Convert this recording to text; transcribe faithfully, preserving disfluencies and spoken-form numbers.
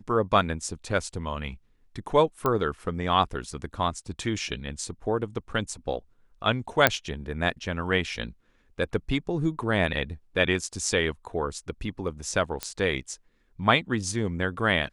superabundance of testimony. To quote further from the authors of the Constitution in support of the principle, unquestioned in that generation, that the people who granted, that is to say, of course, the people of the several states, might resume their grant,